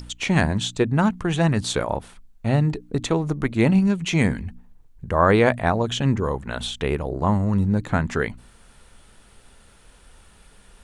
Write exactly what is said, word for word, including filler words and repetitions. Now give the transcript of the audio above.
chance did not present itself, and until the beginning of June, Darya Alexandrovna stayed alone in the country.